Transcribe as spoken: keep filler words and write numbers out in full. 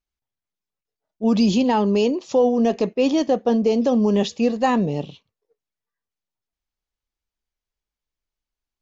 Originalment fou una capella dependent del monestir d'Amer.